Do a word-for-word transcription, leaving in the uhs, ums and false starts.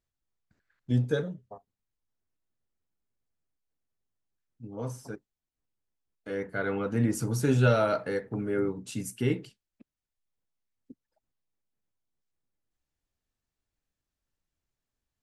Literal. Nossa, é, cara, é uma delícia. Você já é, comeu cheesecake?